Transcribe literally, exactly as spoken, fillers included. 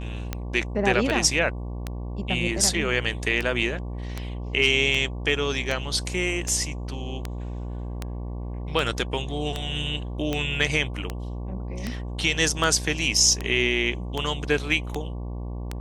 de, de, de la, la felicidad. Y, y de sí, vida. Obviamente de la vida. Eh, pero digamos que si tú, bueno, te pongo un, un ejemplo. Okay. ¿Quién es más feliz? Eh, ¿un hombre rico